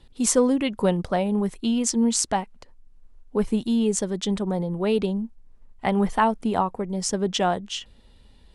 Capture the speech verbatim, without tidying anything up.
He saluted Gwynplaine with ease and respect, with the ease of a gentleman in waiting, and without the awkwardness of a judge.